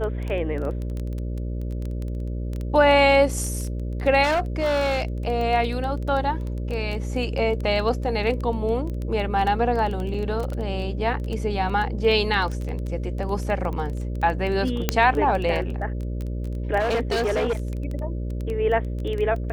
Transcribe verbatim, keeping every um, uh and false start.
estos géneros? Pues creo que eh, hay una autora que sí eh, debemos tener en común. Mi hermana me regaló un libro de ella y se llama Jane Austen. Si a ti te gusta el romance, ¿has debido sí, escucharla o leerla? Claro que entonces, sí, yo leí el libro y vi, las, y vi la